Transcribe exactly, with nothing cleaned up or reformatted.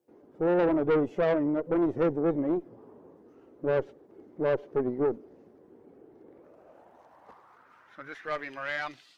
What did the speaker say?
So all I want to do is show him that when his head's with me, life's, life's pretty good. So just rub him around.